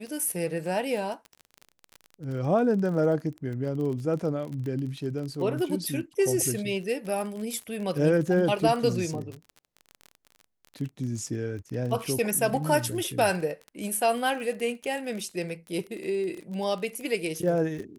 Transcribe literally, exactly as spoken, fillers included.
da seyreder ya. Ee, halen de merak etmiyorum. Yani o zaten belli bir şeyden Bu sonra arada bu unutuyorsun Türk dizisi komple şey. miydi? Ben bunu hiç duymadım. Evet evet Türk İnsanlardan da dizisi. duymadım. Türk dizisi evet. Yani Bak işte çok mesela bu bilmiyorum kaçmış belki. bende. İnsanlar bile denk gelmemiş demek ki. E, muhabbeti bile geçmemiş. Yani